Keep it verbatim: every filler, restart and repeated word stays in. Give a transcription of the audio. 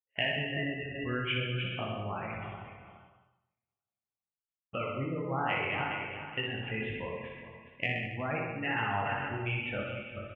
edited versions of life. But real life isn't Facebook. And right now, we need to